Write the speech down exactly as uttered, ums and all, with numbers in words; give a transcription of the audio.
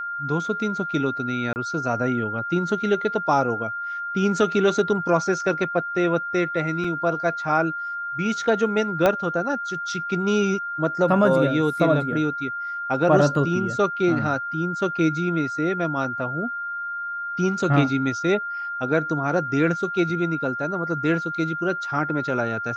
दो सौ तीन सौ किलो तो नहीं यार, उससे ज्यादा ही होगा, तीन सौ किलो के तो पार होगा। तीन सौ किलो से तुम प्रोसेस करके पत्ते वत्ते टहनी ऊपर का छाल, बीच का जो मेन गर्थ होता है ना, जो चिकनी मतलब समझ अ, गया ये होती है, समझ गया। लकड़ी होती है। अगर उस परत होती तीन है। सौ के हाँ हाँ तीन सौ केजी में से मैं मानता हूँ, तीन सौ हाँ। केजी में से अगर तुम्हारा डेढ़ सौ केजी भी निकलता है ना, मतलब डेढ़ सौ केजी पूरा छांट में चला जाता है,